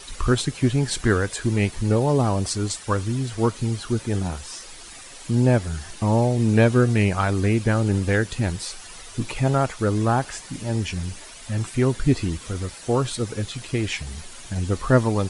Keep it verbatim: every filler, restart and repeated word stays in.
persecuting spirits who make no allowances for these workings within us. Never, oh, never may I lay down in their tents, who cannot relax the engine and feel pity for the force of education and the prevalence